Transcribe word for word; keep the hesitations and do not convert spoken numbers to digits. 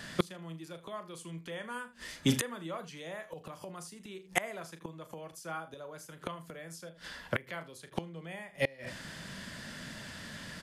Siamo in disaccordo su un tema. Il tema di oggi è Oklahoma City è la seconda forza della Western Conference. Riccardo, secondo me è